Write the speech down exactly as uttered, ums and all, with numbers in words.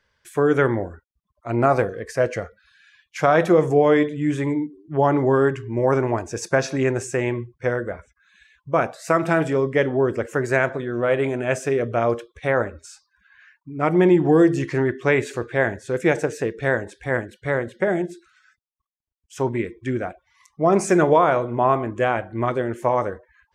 furthermore, another, et cetera. Try to avoid using one word more than once, especially in the same paragraph. But sometimes you'll get words, like for example, you're writing an essay about parents. Not many words you can replace for parents. So if you have to say parents, parents, parents, parents, so be it, do that. Once in a while, mom and dad, mother and father,